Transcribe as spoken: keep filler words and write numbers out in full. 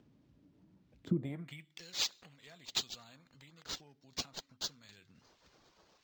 Zudem gibt es, um ehrlich zu sein, wenig hohe Botschaften zu melden.